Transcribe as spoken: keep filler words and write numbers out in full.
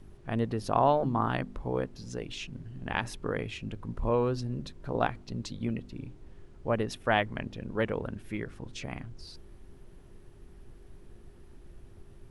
and it is all my poetization and aspiration to compose and to collect into unity what is fragment and riddle and fearful chance.